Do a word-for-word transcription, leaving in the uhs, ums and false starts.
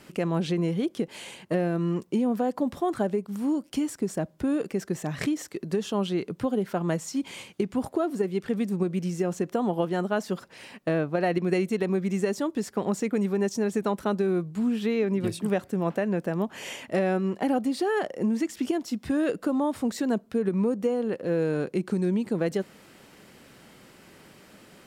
générique euh, et on va comprendre avec vous qu'est-ce que ça peut, qu'est-ce que ça risque de changer pour les pharmacies et pourquoi vous aviez prévu de vous mobiliser en septembre. On reviendra sur euh, voilà, les modalités de la mobilisation puisqu'on sait qu'au niveau national c'est en train de bouger au niveau gouvernemental notamment. Euh, alors déjà, nous expliquer un petit peu comment fonctionne un peu le modèle euh, économique, on va dire,